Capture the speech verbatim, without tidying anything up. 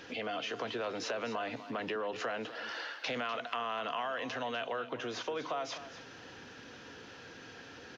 came out, SharePoint two thousand seven, my, my dear old friend, came out on our internal network, which was fully classified.